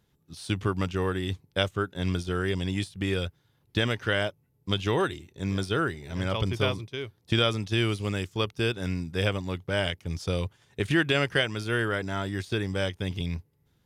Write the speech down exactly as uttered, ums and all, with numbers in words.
super majority effort in Missouri. I mean, it used to be a Democrat majority in Missouri. I mean, until up until two thousand two. two thousand two is when they flipped it, and they haven't looked back. And so if you're a Democrat in Missouri right now, you're sitting back thinking,